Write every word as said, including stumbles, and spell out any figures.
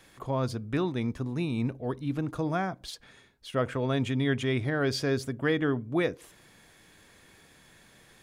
cause a building to lean or even collapse. Structural engineer Jay Harris says the greater width